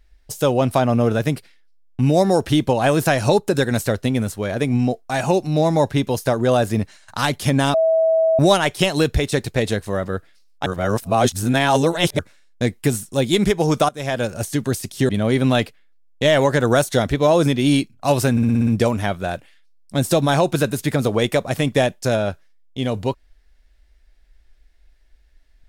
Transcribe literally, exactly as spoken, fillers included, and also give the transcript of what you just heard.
Still, one final note is I think more and more people, at least I hope that they're going to start thinking this way. I think mo- I hope more and more people start realizing I cannot, one, I can't live paycheck to paycheck forever. Because like even people who thought they had a, a super secure, you know, even like, yeah, I work at a restaurant. People always need to eat. All of a sudden don't have that. And so my hope is that this becomes a wake up. I think that, uh, you know, book